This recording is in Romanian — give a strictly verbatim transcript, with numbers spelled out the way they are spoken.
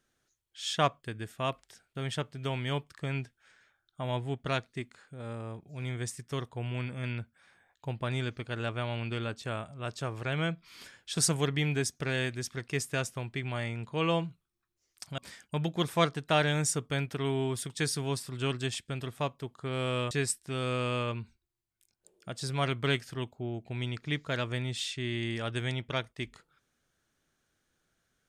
șapte de fapt, două mii șapte două mii opt, când am avut practic un investitor comun în companiile pe care le aveam amândoi la acea, la acea vreme și o să vorbim despre, despre chestia asta un pic mai încolo. Mă bucur foarte tare însă pentru succesul vostru, George, și pentru faptul că acest, acest mare breakthrough cu, cu Miniclip, care a venit și a devenit practic